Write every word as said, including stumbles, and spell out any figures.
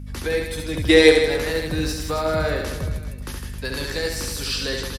Back to the game, dann Ende ist weit. Deine Rest ist so schlecht.